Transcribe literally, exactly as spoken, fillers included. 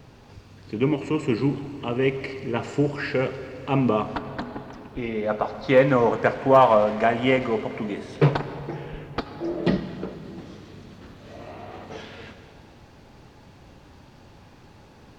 Ces deux morceaux se jouent avec la fourche amba et appartiennent au répertoire gallego-portugais.